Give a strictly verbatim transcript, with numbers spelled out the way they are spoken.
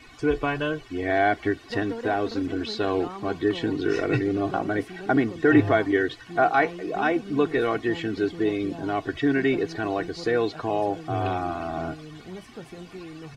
to it by now? Yeah, after ten thousand or so auditions, or I don't even know how many. I mean, thirty-five yeah. years. Uh, I I look at auditions as being an opportunity. It's kind of like a sales call. Uh,